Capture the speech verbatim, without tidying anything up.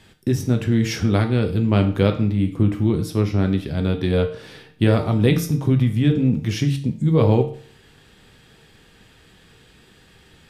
ist natürlich schon lange in meinem Garten. Die Kultur ist wahrscheinlich einer der ja am längsten kultivierten Geschichten überhaupt.